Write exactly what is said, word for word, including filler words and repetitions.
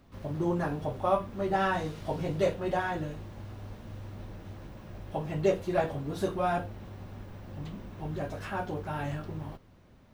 ผมดูหนังผมก็ไม่ได้ผมเห็นเด็กไม่ได้เลยผมเห็นเด็กทีไรผมรู้สึกว่าผมผมอยากจะฆ่าตัวตายครับคุณหมอ